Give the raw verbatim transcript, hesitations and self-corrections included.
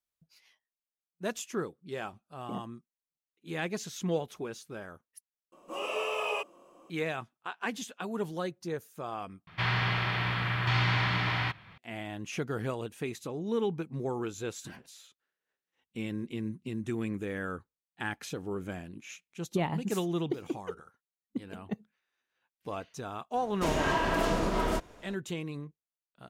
That's true. Yeah. Um, yeah. yeah, I guess a small twist there. Yeah. I, I just, I would have liked if, um, and Sugar Hill had faced a little bit more resistance in, in, in doing their acts of revenge, just to yes. make it a little bit harder, you know, but, uh, all in all, entertaining, uh,